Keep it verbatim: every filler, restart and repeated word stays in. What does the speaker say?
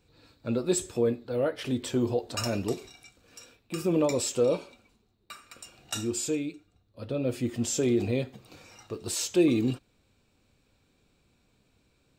And at this point they're actually too hot to handle. Give them another stir and you'll see, I don't know if you can see in here, but the steam